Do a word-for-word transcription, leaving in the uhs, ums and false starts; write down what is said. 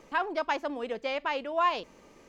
ถ้ามึงจะไปสมุยเดี๋ยวเจ๊ไปด้วย